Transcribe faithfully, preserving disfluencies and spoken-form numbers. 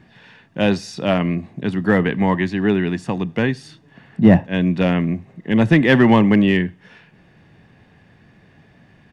as um, as we grow a bit more, gives you a really, really solid base. Yeah. And um, and I think everyone, when you